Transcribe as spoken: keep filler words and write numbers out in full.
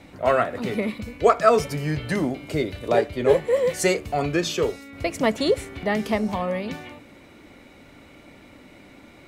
Alright, okay. okay. What else do you do, okay, like, you know, say on this show? Fix my teeth, done chem horing.